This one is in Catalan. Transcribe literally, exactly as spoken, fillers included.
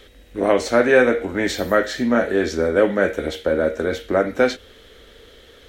L'alçària de cornisa màxima és de deu metres per a tres plantes.